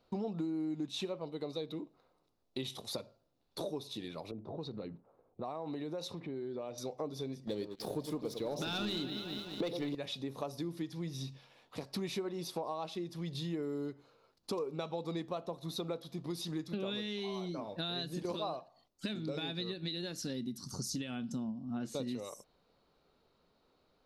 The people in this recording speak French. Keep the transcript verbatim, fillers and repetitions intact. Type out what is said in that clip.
Tout le monde le, le cheer up un peu comme ça et tout. Et je trouve ça trop stylé, genre j'aime trop cette vibe. Là, Meliodas, je trouve que dans la saison un de Sunny, il avait trop de flow parce que vraiment, bah oui, oui, oui. Mec, il lâchait des phrases de ouf et tout. Il dit, frère, tous les chevaliers ils se font arracher et tout. Il dit, euh, n'abandonnez pas tant que nous sommes là, tout est possible et tout. Oui, oh, non, ah, c'est trop. Bref, bah, Meliodas, ouais, il est trop trop stylé en même temps. Ah, ça, tu vois.